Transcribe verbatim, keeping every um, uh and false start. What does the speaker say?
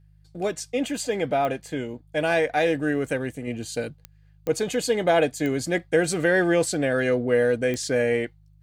what's interesting about it too, and I, I agree with everything you just said. What's interesting about it too is, Nick, there's a very real scenario where they say,